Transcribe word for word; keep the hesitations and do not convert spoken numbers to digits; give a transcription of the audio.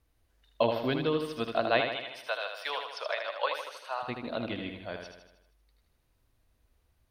Auf Windows wird allein die Installation zu einer äußerst haarigen Angelegenheit.